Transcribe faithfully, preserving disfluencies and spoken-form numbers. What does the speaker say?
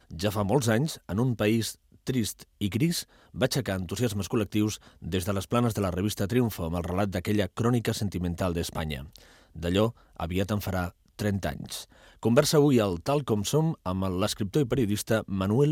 Ja fa molts anys, en un país trist i gris, va aixecar entusiasmes col·lectius des de les planes de la revista Triunfo amb el relat d'aquella crònica sentimental d'Espanya. D'allò, aviat en farà trenta anys. Conversa avui al Tal Com Som amb l'escriptor i periodista Manuel